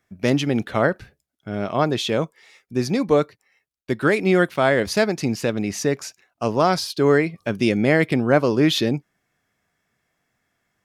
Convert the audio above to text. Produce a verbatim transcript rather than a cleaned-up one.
Benjamin Karp uh, on the show with his new book, The Great New York Fire of seventeen seventy-six, A Lost Story of the American Revolution.